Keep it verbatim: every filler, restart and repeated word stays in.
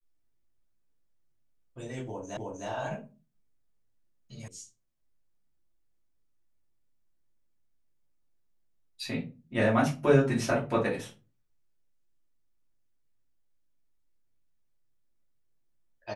Puede volar, volar. Sí, y además puede utilizar poderes.